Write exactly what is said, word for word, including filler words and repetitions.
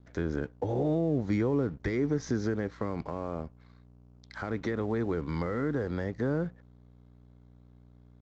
Is it? Oh, Viola Davis is in it from uh How to Get Away with Murder, nigga.